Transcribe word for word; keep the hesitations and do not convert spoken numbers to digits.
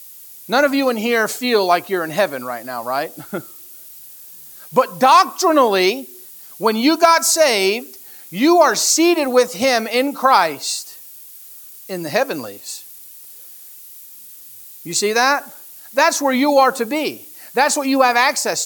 None of you in here feel like you're in heaven right now, right? But doctrinally, when you got saved, you are seated with Him in Christ in the heavenlies. You see that? That's where you are to be. That's what you have access